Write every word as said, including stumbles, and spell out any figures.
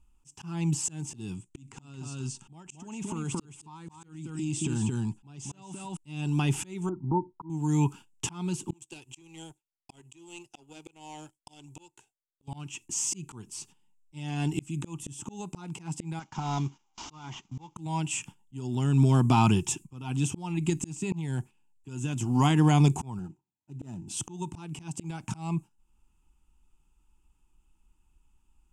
It's time sensitive because March twenty-first at five thirty Eastern, myself and my favorite book guru, Thomas Umstattd Junior, are doing a webinar on book launch secrets. And if you go to school of podcasting dot com slash book launch, you'll learn more about it. But I just wanted to get this in here because that's right around the corner. Again, school of podcasting dot com